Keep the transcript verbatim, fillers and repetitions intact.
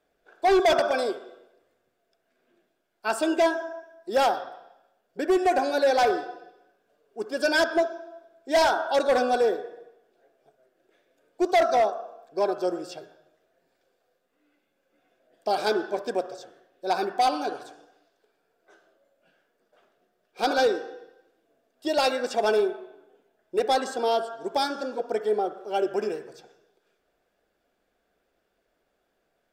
कोहीबाट पनि आशंका या विभिन्न ढंगले यसलाई उत्तेजनात्मक या अर्को ढंगले कुतर्क गर्न जरुरी छैन। तर हामी प्रतिबद्ध छौं, यसलाई हामी पालना गर्छौं। हामीलाई के लागेको छ भने नेपाली समाज रूपान्तरणको प्रक्रियामा अगाडि बढिरहेको छ।